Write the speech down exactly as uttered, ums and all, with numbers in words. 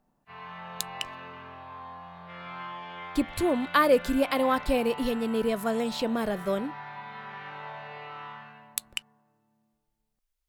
Kiptum arekirie ari wa keri ihenya-inĩ rĩa Valencia Marathon